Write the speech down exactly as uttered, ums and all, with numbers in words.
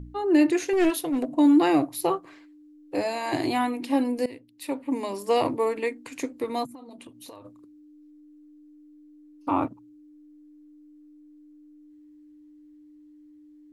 Ne düşünüyorsun bu konuda yoksa e, yani kendi çapımızda böyle küçük bir masa mı tutsak?